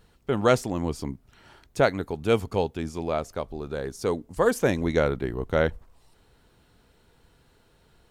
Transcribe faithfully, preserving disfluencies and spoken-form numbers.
been wrestling with some technical difficulties the last couple of days. So first thing we got to do, okay?